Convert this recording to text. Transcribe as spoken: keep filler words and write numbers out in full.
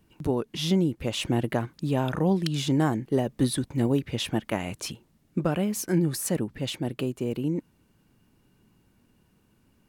بۆ ژنی پێشمەرگە یا ڕۆڵی ژنان لە بزوتنەوەی پێشمەرگایەتی. بەڕێز نووسەر و پێشمەرگەی دێرین